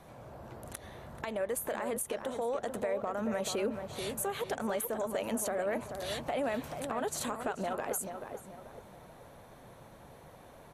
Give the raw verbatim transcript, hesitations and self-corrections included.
I noticed that I had skipped a hole at the very bottom of my shoe, so I had to unlace the whole thing and start over. But anyway, I wanted to talk about male guys.